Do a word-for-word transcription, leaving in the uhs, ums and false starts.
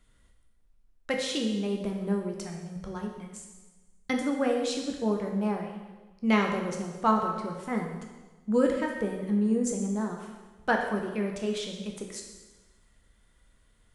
But she made them no return in politeness, and the way she would order Mary, now there was no father to offend, would have been amusing enough, but for the irritation its ex